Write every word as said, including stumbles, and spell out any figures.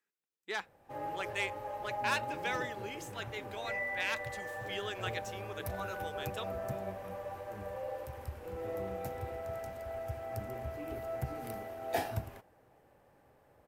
Yeah, like they, like at the very least, like they've gone back to feeling like a team with a ton of momentum.